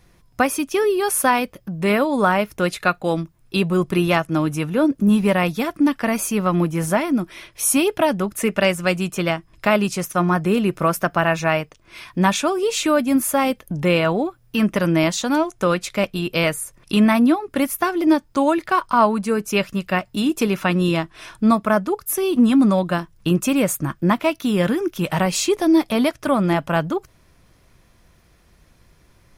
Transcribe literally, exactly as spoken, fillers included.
Посетил ее сайт деулайф точка ком и был приятно удивлен невероятно красивому дизайну всей продукции производителя. Количество моделей просто поражает. Нашел еще один сайт ди ю интернешнл точка и эс, и на нем представлена только аудиотехника и телефония, но продукции немного. Интересно, на какие рынки рассчитана электронная продукция